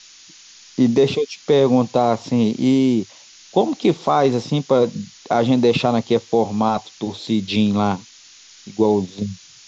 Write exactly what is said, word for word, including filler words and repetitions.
E deixa eu te perguntar assim, e como que faz assim para a gente deixar naquele formato torcidinho lá, igualzinho?